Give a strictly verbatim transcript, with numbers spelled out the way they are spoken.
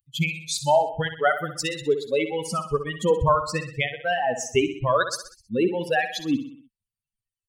Change small print references, which label some provincial parks in Canada as state parks. Labels actually